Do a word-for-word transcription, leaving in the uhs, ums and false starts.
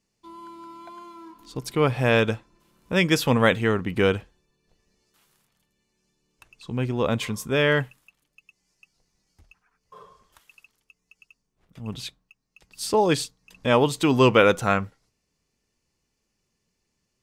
So let's go ahead. I think this one right here would be good. So we'll make a little entrance there. And we'll just slowly... Yeah, we'll just do a little bit at a time.